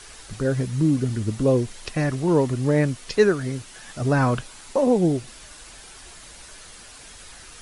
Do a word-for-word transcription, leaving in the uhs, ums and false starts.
The bear had moved under the blow. Tad whirled and ran, tittering aloud. "Oh!"